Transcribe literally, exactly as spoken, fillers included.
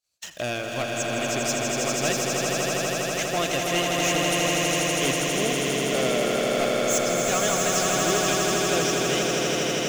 Euh, voilà, c'est mon métier aussi. Bref, je prends un café et je suis en et du coup, euh, ce qui me permet en fait de toute la journée